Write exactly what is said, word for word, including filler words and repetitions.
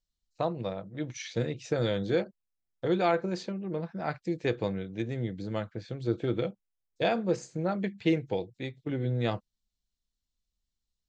Tam da bir buçuk sene, iki sene önce öyle arkadaşlarım durmadan hani aktivite yapalım dedi. Dediğim gibi bizim arkadaşlarımız yatıyordu. En basitinden bir paintball. Bir kulübün